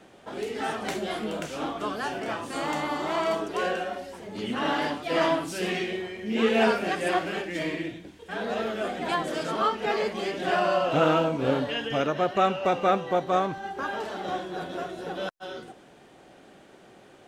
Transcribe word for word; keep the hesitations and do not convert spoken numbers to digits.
Dans la perpète, il m'a fiancé, il a fait sa vécu. Regarde ce grand qu'elle était déjà. Parapapam, papam, papam.